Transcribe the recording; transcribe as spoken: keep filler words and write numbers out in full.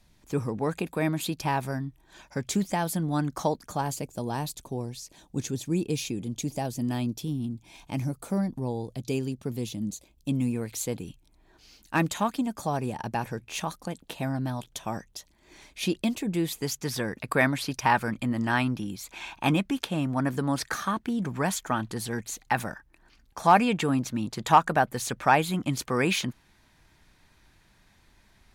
Through her work at Gramercy Tavern, her two thousand one cult classic The Last Course, which was reissued in two thousand nineteen, and her current role at Daily Provisions in New York City. I'm talking to Claudia about her chocolate caramel tart. She introduced this dessert at Gramercy Tavern in the nineties, and it became one of the most copied restaurant desserts ever. Claudia joins me to talk about the surprising inspiration